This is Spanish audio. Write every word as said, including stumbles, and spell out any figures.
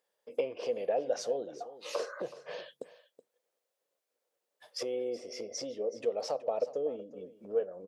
en general las odio. Sí, sí, sí, sí, yo, yo las aparto y, y, y bueno,